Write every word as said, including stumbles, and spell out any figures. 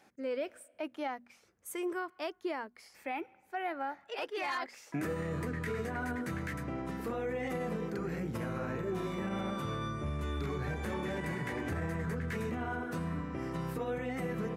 Lyrics एकियाक्स, singer एकियाक्स, friend forever एकियाक्स। मैं हूँ तेरा फॉरएवर, तू है यार मेरा, तू है तो मैं हूँ तेरा फॉरएवर,